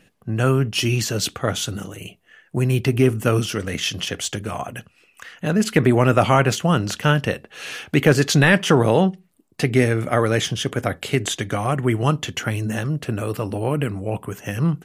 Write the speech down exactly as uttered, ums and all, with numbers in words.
know Jesus personally. We need to give those relationships to God. Now, this can be one of the hardest ones, can't it? Because it's natural to give our relationship with our kids to God. We want to train them to know the Lord and walk with Him.